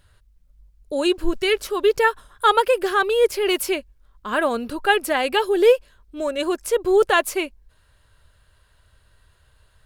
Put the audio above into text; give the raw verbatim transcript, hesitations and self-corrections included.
ওই ভূতের ছবিটা আমাকে ঘামিয়ে ছেড়েছে আর অন্ধকার জায়গা হলেই মনে হচ্ছে ভূত আছে।